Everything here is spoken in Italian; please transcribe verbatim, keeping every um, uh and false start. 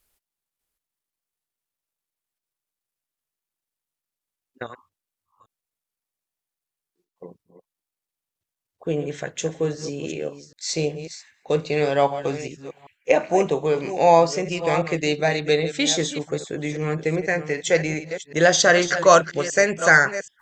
No. Quindi faccio così io, sì, continuerò così. E appunto que- ho sentito anche dei vari benefici su questo digiuno intermittente, cioè di, di lasciare il corpo senza